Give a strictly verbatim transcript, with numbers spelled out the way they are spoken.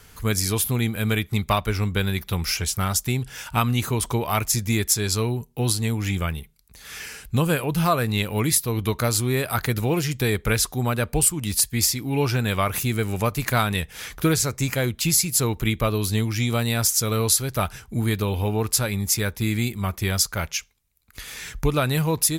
medzi zosnulým emeritným pápežom Benediktom šestnásty a mníchovskou arcidiecézou o zneužívaní. Nové odhalenie o listoch dokazuje, aké dôležité je preskúmať a posúdiť spisy uložené v archíve vo Vatikáne, ktoré sa týkajú tisícov prípadov zneužívania z celého sveta, uviedol hovorca iniciatívy Matias Kač. Podľa neho